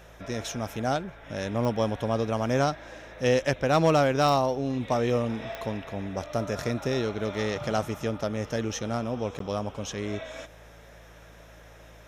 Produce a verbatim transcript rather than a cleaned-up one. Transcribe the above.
Tiene que ser una final, eh, no lo podemos tomar de otra manera. Eh, esperamos, la verdad, un pabellón con, con bastante gente. Yo creo que, que la afición también está ilusionada, ¿no?, porque podamos conseguir